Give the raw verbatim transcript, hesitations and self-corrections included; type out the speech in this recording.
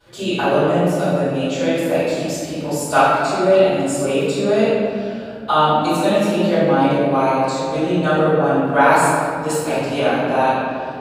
key elements of the matrix that keeps people stuck to it and enslaved to it. Um, it's going to take your mind a while to really, number one, grasp this idea that